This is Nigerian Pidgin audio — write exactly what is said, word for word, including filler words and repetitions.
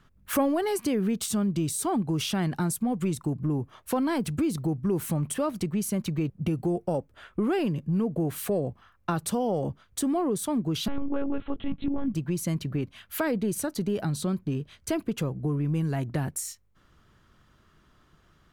From Wednesday reach Sunday, sun go shine and small breeze go blow. For night, breeze go blow from twelve degrees centigrade, they go up. Rain no go fall at all. Tomorrow, sun go shine well well for twenty-one degrees centigrade. Friday, Saturday and Sunday, temperature go remain like that.